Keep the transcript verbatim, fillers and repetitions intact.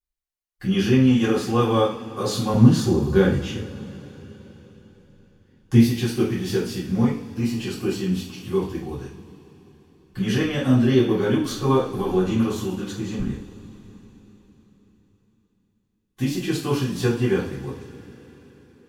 Княжение Ярослава Осмомысла в Галиче тысяча сто пятьдесят седьмой — тысяча сто семьдесят четвёртый годы. Княжение Андрея Боголюбского во Владимиро-Суздальской земле. тысяча сто шестьдесят девятый год.